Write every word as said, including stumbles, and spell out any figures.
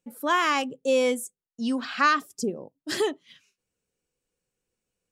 Flag is you have to.